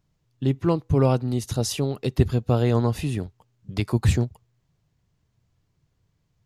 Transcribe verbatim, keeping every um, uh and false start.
Les plantes pour leur administration étaient préparées en infusion, décoction.